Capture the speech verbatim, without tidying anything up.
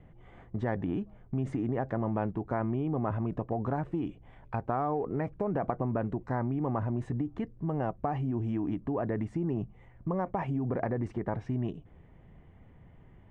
Jadi, misi ini akan membantu kami memahami topografi, atau Nekton dapat membantu kami memahami sedikit mengapa hiu-hiu itu ada di sini, mengapa hiu berada di sekitar sini.